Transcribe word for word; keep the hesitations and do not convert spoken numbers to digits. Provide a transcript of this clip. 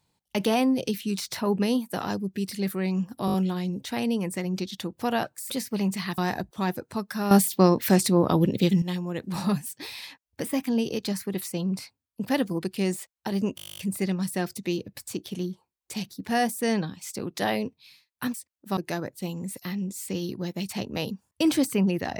Again, if you'd told me that I would be delivering online training and selling digital products, just willing to have a, a private podcast, well, first of all, I wouldn't have even known what it was. But secondly, it just would have seemed incredible because I didn't consider myself to be a particularly techie person. I still don't. I'm going to go at things and see where they take me. Interestingly, though,